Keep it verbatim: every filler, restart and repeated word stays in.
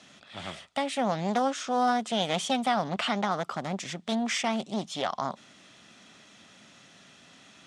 但是我们都说，这个现在我们看到的可能只是冰山一角。